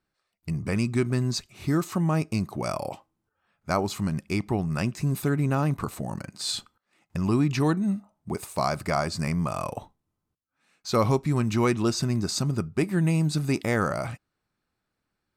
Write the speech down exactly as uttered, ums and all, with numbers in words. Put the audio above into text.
In Benny Goodman's Hear From My Inkwell. That was from an April nineteen thirty-nine performance. And Louis Jordan with Five Guys Named Mo. So I hope you enjoyed listening to some of the bigger names of the era.